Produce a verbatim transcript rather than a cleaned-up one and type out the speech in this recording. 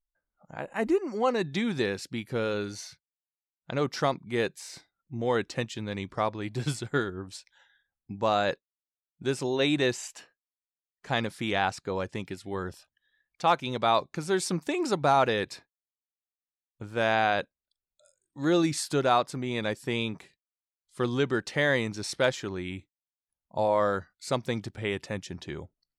I, I didn't want to do this because I know Trump gets more attention than he probably deserves, but this latest kind of fiasco I think is worth talking about because there's some things about it that really stood out to me, and I think for libertarians especially are something to pay attention to.